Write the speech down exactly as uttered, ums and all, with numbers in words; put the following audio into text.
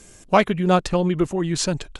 Why could you not tell me before you sent it?